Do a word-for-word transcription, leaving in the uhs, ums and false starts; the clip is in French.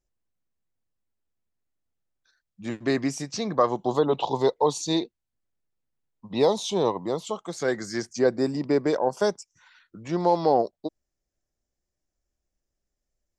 Du babysitting, bah, vous pouvez le trouver aussi. Bien sûr, bien sûr que ça existe. Il y a des lits bébés. En fait, du moment